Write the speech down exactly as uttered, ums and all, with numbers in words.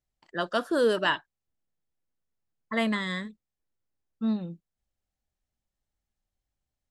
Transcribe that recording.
แล้วก็คือแบบอะไรนะอืม